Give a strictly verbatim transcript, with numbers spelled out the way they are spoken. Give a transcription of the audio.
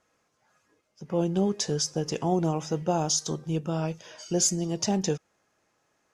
The boy noticed that the owner of the bus stood nearby, listening attentively.